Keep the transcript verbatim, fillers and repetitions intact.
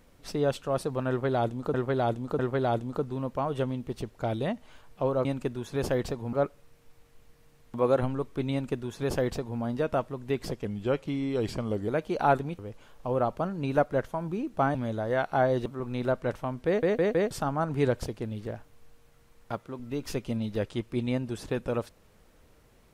से या स्ट्रॉ से बनल भइल आदमी को भइल आदमी को भइल आदमी को दोनों पांव जमीन पे चिपका लें और पिनियन के दूसरे साइड से घूमकर अब अगर हम लोग पिनियन के दूसरे साइड से घुमाएं जा तो आप लोग देख सके जा कि ऐसा लगेला कि आदमी और अपन नीला प्लेटफॉर्म भी बाएं मेला या आए जब लोग नीला प्लेटफॉर्म पे, पे, पे, पे सामान भी रख सके नहीं जा। आप लोग देख सके नहीं जा कि पिनियन दूसरे तरफ